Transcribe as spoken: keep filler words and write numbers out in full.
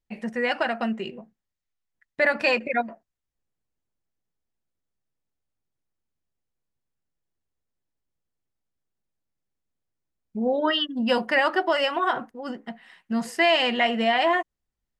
Esto estoy de acuerdo contigo. Pero qué, pero, uy, yo creo que podíamos, ah, pu- no sé, la idea es,